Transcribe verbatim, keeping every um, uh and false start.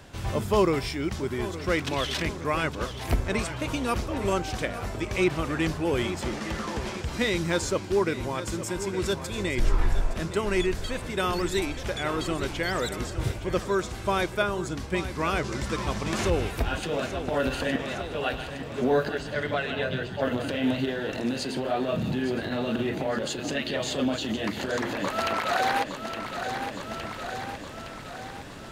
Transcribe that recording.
A photo shoot with his trademark pink driver, and he's picking up the lunch tab for the eight hundred employees here. Ping has supported Watson since he was a teenager and donated fifty dollars each to Arizona charities for the first five thousand pink drivers the company sold. I feel like I'm part of the family. I feel like the workers, everybody together is part of a family here, and this is what I love to do and I love to be a part of. So thank you all so much again for everything.